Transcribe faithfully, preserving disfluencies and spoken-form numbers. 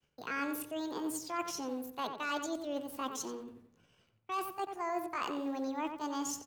the on-screen instructions that guide you through the section. Press the close button when you are finished